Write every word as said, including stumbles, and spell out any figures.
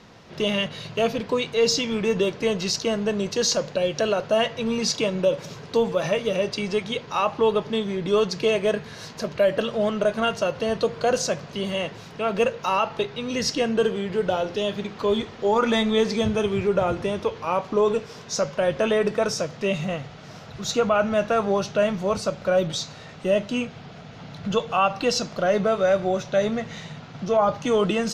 हैं या फिर कोई ऐसी वीडियो देखते हैं जिसके अंदर नीचे सबटाइटल आता है इंग्लिश के अंदर, तो वह यह चीज़ है कि आप लोग अपनी वीडियोज़ के अगर सबटाइटल ऑन रखना चाहते हैं तो कर सकती हैं। तो अगर आप इंग्लिश के अंदर वीडियो डालते हैं फिर कोई और लैंग्वेज के अंदर वीडियो डालते हैं तो आप लोग सबटाइटल ऐड कर सकते हैं। उसके बाद में आता है वॉच टाइम फॉर सब्सक्राइब्स, यह कि जो आपके सब्सक्राइब है वह वॉच टाइम जो आपकी ऑडियंस